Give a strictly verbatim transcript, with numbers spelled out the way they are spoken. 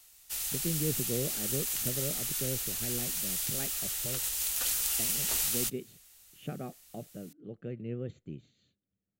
fifteen years ago, I wrote several articles to highlight the plight of polytechnic graduates shut out of the local universities.